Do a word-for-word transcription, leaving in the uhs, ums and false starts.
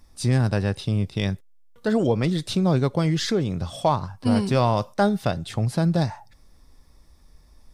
今天让大家听一听。但是我们一直听到一个关于摄影的话，对吧？嗯、叫单反穷三代。